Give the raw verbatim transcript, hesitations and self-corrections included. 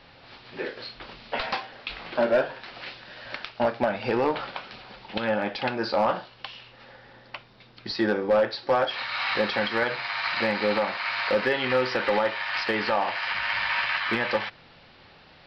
There it is. Not bad. Like my Halo, when I turn this on, you see the light splash, then it turns red, then it goes on. But then you notice that the light stays off. You have to